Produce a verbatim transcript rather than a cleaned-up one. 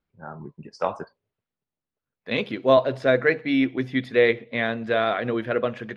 um, we can get started. Thank you. Well, it's uh, great to be with you today. And uh, I know we've had a bunch of good